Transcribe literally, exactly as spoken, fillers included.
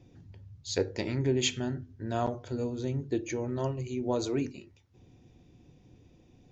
said the Englishman, now closing the journal he was reading.